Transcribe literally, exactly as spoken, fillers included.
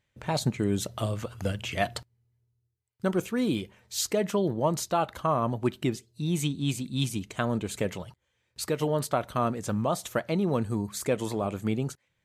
passengers of the jet. Number three, schedule once dot com, which gives easy, easy, easy calendar scheduling. schedule once dot com is a must for anyone who schedules a lot of meetings.